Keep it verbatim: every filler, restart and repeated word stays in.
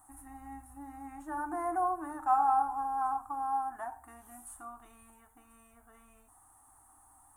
Jamais l'on verra là que du sourire.